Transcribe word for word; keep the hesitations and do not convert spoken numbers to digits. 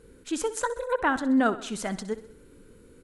She said something about a note you sent to the...